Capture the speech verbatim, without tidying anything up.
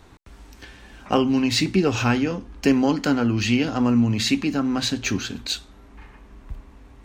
El municipi d'Ohio té molta analogia amb el municipi de Massachusetts.